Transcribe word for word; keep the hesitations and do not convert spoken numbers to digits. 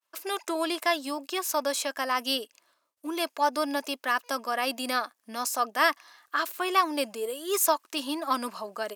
आफ्नो टोलीका योग्य सदस्यका लागि उनले पदोन्नति प्राप्त गराइदिन नसक्दा आफैलाई उनले धेरै शक्तिहीन अनुभव गरे।